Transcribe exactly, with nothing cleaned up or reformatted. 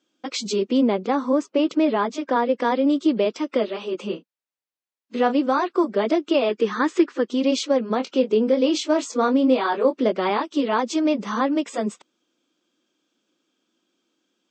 अध्यक्ष जेपी नड्डा होसपेट में राज्य कार्यकारिणी की बैठक कर रहे थे। रविवार को गदग के ऐतिहासिक फकीरेश्वर मठ के दिंगलेश्वर स्वामी ने आरोप लगाया कि राज्य में धार्मिक संस्था